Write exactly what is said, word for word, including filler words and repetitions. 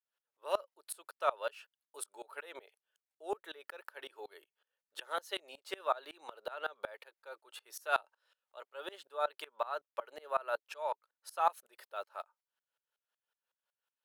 वह उत्सुकतावश उस गोखड़े में ओट लेकर खड़ी हो गई, जहां से नीचे वाली मर्दाना बैठक का कुछ हिस्सा और प्रवेश द्वार के बाद पड़ने वाला चौक साफ दिखता था।